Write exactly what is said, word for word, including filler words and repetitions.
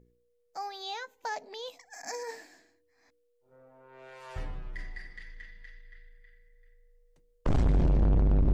Oh yeah, fuck me.